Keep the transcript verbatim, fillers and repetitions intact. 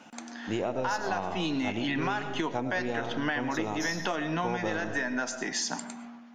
Alla fine il marchio Patriot Memory diventò il nome dell'azienda stessa.